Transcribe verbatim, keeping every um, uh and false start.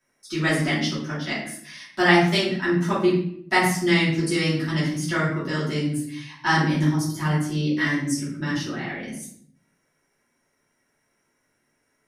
to do residential projects. But I think I'm probably best known for doing kind of historical buildings um, in the hospitality and sort of commercial areas.